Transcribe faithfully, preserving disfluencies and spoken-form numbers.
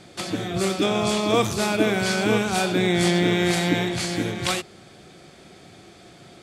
رو دختر علی